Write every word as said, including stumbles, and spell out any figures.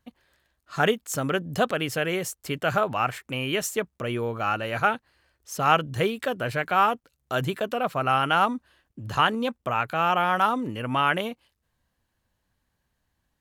हरित्समृद्धपरिसरे स्थितः वार्ष्णेयस्य प्रयोगालयः सार्धैकदशकात् अधिकतरफलानां धान्यप्राकाराणां निर्माणे